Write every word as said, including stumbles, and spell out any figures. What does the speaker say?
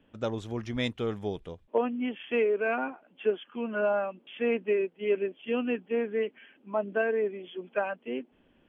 dallo svolgimento del voto? Ogni sera ciascuna sede di elezione deve mandare i risultati